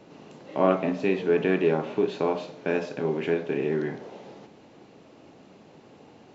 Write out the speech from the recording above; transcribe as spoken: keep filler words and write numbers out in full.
all I can say is whether there are food stalls fairs and workshops to the area